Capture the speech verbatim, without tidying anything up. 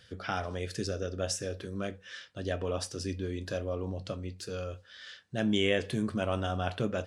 Három évtizedet beszéltünk meg, nagyjából azt az időintervallumot, amit nem mi éltünk, mert annál már többet